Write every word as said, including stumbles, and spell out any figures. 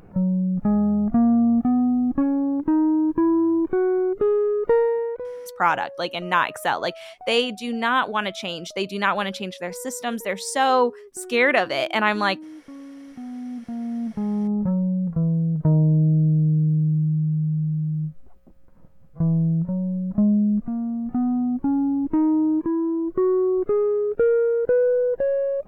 product, like, and not Excel. Like, they do not want to change. They do not want to change their systems. They're so scared of it. And I'm like,